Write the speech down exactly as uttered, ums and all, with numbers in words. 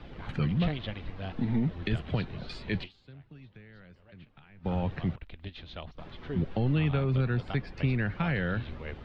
The change anything there. Mm-hmm. It's pointless. It's simply there as an eyeball. Con convince yourself that's true. Only those uh, that are sixteen or higher